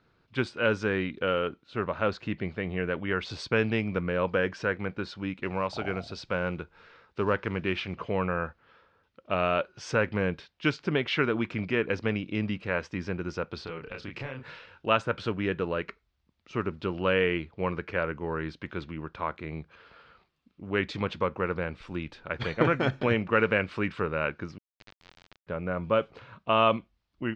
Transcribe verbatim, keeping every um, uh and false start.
just as a uh, sort of a housekeeping thing here, that we are suspending the mailbag segment this week, and we're also going to suspend the recommendation corner uh, segment just to make sure that we can get as many IndieCasties into this episode as we can. Last episode, we had to like sort of delay one of the categories because we were talking way too much about Greta Van Fleet, I think. I'm going to blame Greta Van Fleet for that because we've done them. But um, we